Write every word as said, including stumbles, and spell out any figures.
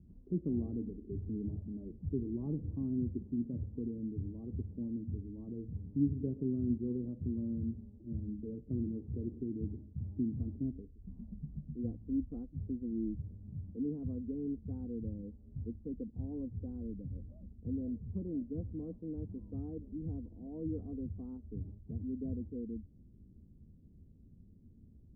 It takes a lot of dedication to watch a night. There's a lot of time that the teams have to put in. There's a lot of performance. There's a lot of music they have to learn, drill they have to learn, and they are some of the most dedicated students on campus. We got three practices a week. Then we have our game Saturday, which take up all of Saturday. And then putting just marching nights aside, you have all your other classes that you're dedicated